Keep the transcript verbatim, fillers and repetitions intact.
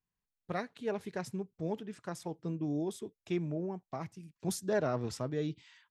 Para que ela ficasse no ponto de ficar soltando o osso, queimou uma parte considerável, sabe? Aí